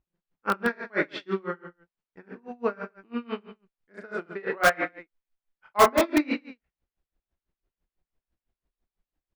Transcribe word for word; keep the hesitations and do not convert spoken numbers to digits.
I'm not quite sure. And ooh, uh, mm, that doesn't fit right. Or maybe